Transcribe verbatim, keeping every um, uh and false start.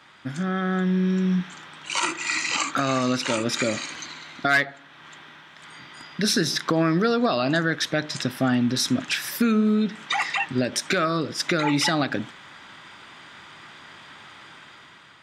Um. Oh, let's go. Let's go. All right. This is going really well. I never expected to find this much food. Let's go. Let's go. You sound like a